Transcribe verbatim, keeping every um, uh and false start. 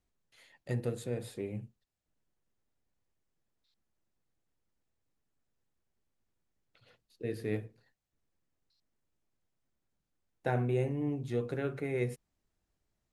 Entonces, sí. Sí, sí. También yo creo que